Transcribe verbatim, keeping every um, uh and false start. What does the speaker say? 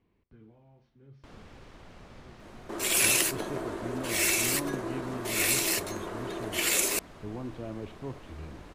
They lost this. Specific, you know, you only give me the, the one time I spoke to them.